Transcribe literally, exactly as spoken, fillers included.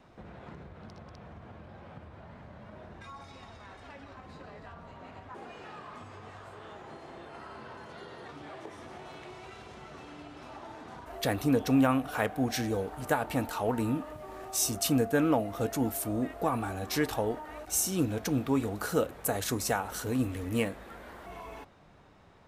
展厅的中央还布置有一大片桃林，喜庆的灯笼和祝福挂满了枝头，吸引了众多游客在树下合影留念。